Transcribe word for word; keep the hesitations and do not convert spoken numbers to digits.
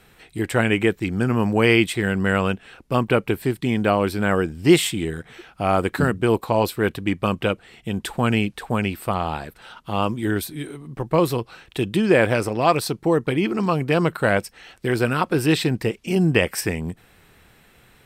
You're trying to get the minimum wage here in Maryland bumped up to fifteen dollars an hour this year. Uh, the current bill calls for it to be bumped up in twenty twenty-five. Um, your, your proposal to do that has a lot of support, but even among Democrats, there's an opposition to indexing